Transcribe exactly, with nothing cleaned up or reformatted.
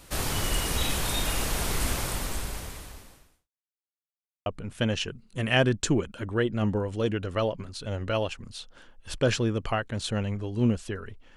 up and finish it, and added to it a great number of later developments and embellishments, especially the part concerning the lunar theory,